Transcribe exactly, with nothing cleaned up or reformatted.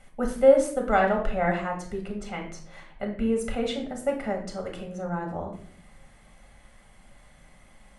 With this, the bridal pair had to be content and be as patient as they could till the king's arrival.